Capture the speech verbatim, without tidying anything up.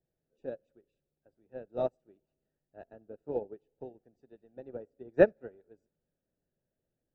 church which, as we heard last week uh, and before, which Paul considered in many ways to be exemplary. It was